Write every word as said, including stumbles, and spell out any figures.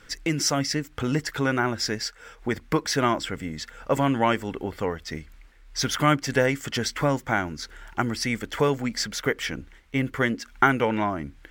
incisive political analysis with books and arts reviews of unrivalled authority. Subscribe today for just twelve pounds and receive a twelve-week subscription in print and online.